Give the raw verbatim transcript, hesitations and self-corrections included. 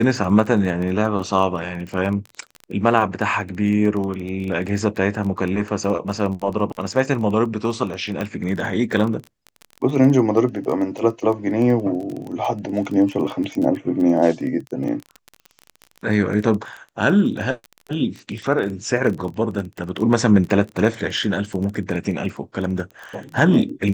التنس عامةً يعني لعبة صعبة يعني فاهم، الملعب بتاعها كبير والأجهزة بتاعتها مكلفة، سواء مثلًا مضرب أنا سمعت إن المضارب بتوصل لعشرين ألف جنيه، ده حقيقي الكلام ده؟ بُص رينج المضارب بيبقى من تلات آلاف جنيه ولحد ممكن يوصل لخمسين ألف جنيه عادي جدًا يعني. أيوه، أيوه، طب هل هل الفرق السعر الجبار ده أنت بتقول مثلًا من تلات آلاف لعشرين ألف وممكن تلاتين ألف والكلام ده، هل إمم.